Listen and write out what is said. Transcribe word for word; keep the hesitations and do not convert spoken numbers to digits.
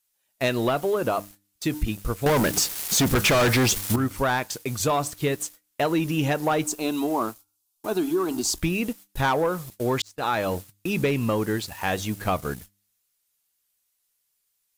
and level it up to peak performance. Superchargers, roof racks, exhaust kits, L E D headlights, and more. Whether you're into speed, power, or style, eBay Motors has you covered.